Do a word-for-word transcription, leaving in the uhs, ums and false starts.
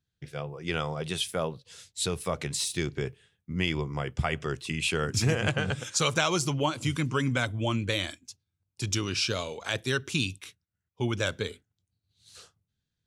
I felt, you know, I just felt so fucking stupid. Me with my Piper t-shirt. So if that was the one, if you can bring back one band to do a show at their peak, who would that be?